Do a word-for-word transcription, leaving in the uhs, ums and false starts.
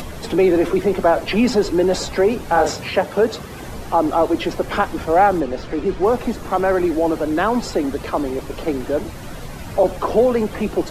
It's to me that if we think about Jesus' ministry as shepherd, um, uh, which is the pattern for our ministry, his work is primarily one of announcing the coming of the kingdom, of calling people to